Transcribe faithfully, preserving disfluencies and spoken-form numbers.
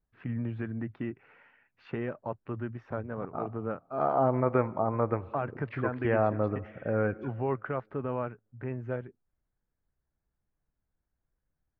filin üzerindeki şeye atladığı bir sahne var. A- Orada da a- anladım, anladım. arka Çok planda iyi geçiyor. İşte anladım. Evet. Warcraft'ta da var benzer